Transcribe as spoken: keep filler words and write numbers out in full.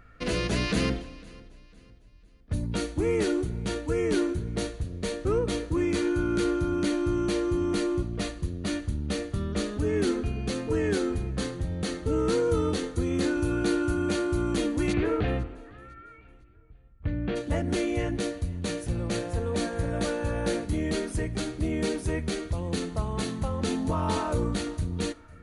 Music, music, boom, boom, boom, wow.